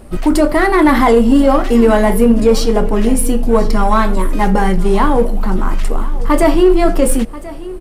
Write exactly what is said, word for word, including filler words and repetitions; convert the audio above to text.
Kutokana na hali hiyo iliwalazimu jeshi la polisi kuwatawanya na baadhi yao kukamatwa. Hata hivyo kesi